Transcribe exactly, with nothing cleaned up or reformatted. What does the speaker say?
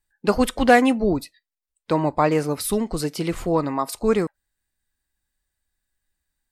Да хоть куда-нибудь. Тома полезла в сумку за телефоном, а вскоре